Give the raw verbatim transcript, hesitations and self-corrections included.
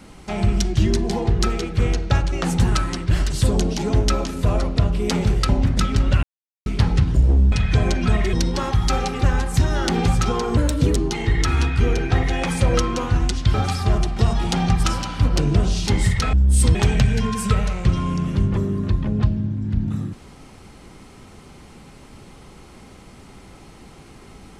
And you won't make it back this time. Sold your world for a bucket. You'll not see. Don't know you, my thirty-nine times. Don't know you. I could have had so much just for the buckets. Luscious, so haters, yeah.